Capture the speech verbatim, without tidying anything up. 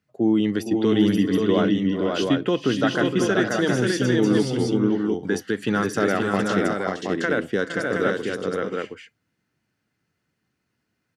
cu investitorii individuali. Și totuși, dacă ar fi să reținem un singur lucru despre finanțarea afacerii, care ar fi acesta, Dragoș?